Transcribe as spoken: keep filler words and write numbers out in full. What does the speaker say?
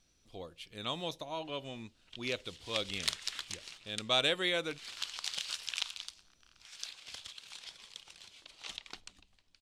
porch, and almost all of them we have to plug in. Yeah. And about every other